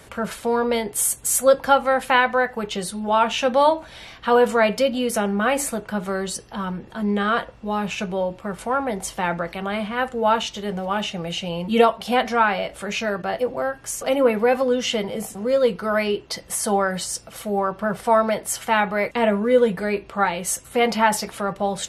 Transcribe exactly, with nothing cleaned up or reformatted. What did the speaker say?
Performance slipcover fabric, which is washable. However, I did use on my slipcovers um, a not washable performance fabric, and I have washed it in the washing machine. You don't can't dry it for sure, but it works. Anyway, Revolution is a really great source for performance fabric at a really great price. Fantastic for upholstery.